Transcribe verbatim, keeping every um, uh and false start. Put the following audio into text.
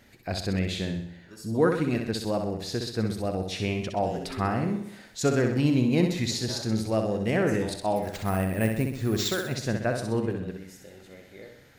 estimation, working at this level of systems level change all the time. So they're leaning into systems level narratives all the time. And I think to a certain extent, that's a little bit of the